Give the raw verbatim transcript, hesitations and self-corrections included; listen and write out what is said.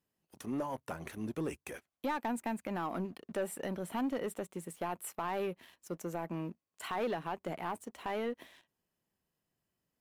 oder nachdenken und überlegen. Ja, ganz, ganz genau. Und das Interessante ist, dass dieses Jahr zwei sozusagen Teile hat. Der erste Teil